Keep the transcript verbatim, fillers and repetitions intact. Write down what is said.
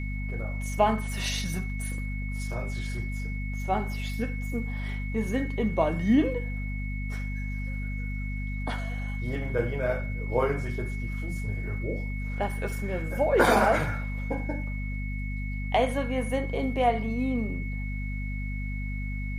Genau. zwanzig siebzehn. zwanzig siebzehn. zwanzig siebzehn. Wir sind in Berlin. Jedem Berliner rollen sich jetzt die Fußnägel hoch. Das ist mir so egal. Also wir sind in Berlin.